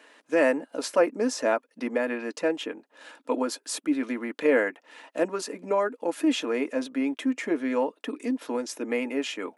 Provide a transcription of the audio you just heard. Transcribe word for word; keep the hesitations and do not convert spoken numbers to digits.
Then a slight mishap demanded attention, but was speedily repaired, and was ignored officially as being too trivial to influence the main issue.